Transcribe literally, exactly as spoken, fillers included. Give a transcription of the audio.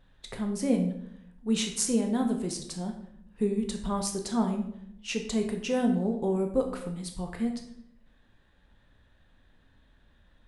comes in, we should see another visitor who, to pass the time, should take a journal or a book from his pocket.